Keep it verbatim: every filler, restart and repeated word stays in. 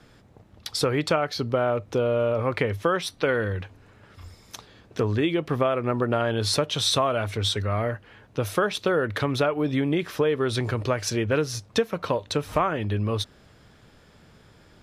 So he talks about, uh, okay, first third. The Liga Privada number nine is such a sought-after cigar. The first third comes out with unique flavors and complexity that is difficult to find in most...